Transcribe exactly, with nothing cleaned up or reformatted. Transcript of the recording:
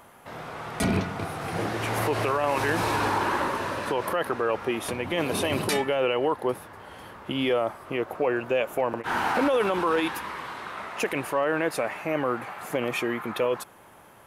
Get you flipped around here. It's a little Cracker Barrel piece, and again, the same cool guy that I work with, he uh, he acquired that for me. Another number eight chicken fryer, and that's a hammered finish. There you can tell it's